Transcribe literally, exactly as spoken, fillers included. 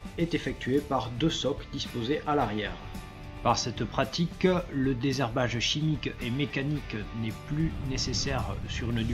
est effectué par deux socs disposés à l'arrière. Par cette pratique, le désherbage chimique et mécanique n'est plus nécessaire sur une